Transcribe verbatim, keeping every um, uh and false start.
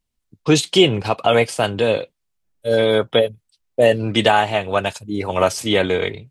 พุชกินครับอเล็กซานเดอร์เออเป็นเป็นบิดาแห่งวรรณคดีของรัสเซียเลย